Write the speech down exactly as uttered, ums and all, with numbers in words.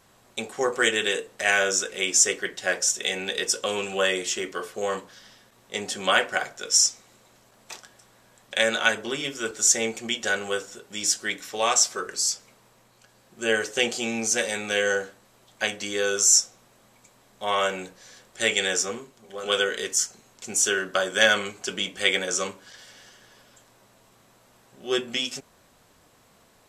incorporated it as a sacred text in its own way, shape, or form into my practice. And I believe that the same can be done with these Greek philosophers. Their thinkings and their ideas on paganism, whether it's considered by them to be paganism, would be